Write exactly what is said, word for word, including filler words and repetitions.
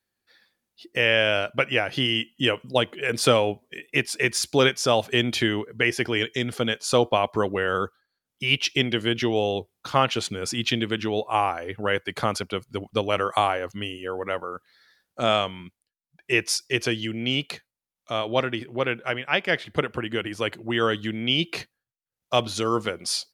Uh, but yeah, he, you know, like, and so it's, it's split itself into basically an infinite soap opera where each individual consciousness, each individual I, right, the concept of the, the letter I of me or whatever, um, it's it's a unique. Uh, what did he? What did I mean? Ike actually put it pretty good. He's like, we are a unique observance